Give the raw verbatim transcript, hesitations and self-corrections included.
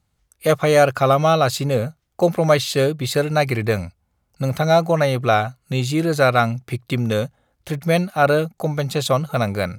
FIR खालामा लासिनो कमप्रमाइससो बिसोर नागिरदों नोंथाङा गनायोब्ला नैजि रोजा रां भिक्टिमनो ट्रिटमेन्ट आरो कम्पेन्सेसन होनांगोन